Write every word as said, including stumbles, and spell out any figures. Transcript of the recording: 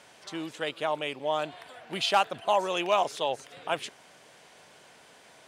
two, Trey Kell made one. We shot the ball really well, so I'm sure.